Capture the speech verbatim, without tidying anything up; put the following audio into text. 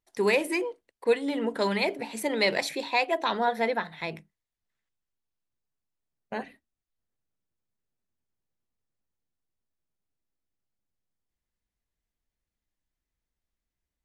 توازن كل المكونات بحيث ان ما يبقاش في حاجة طعمها غريب عن حاجة. صح.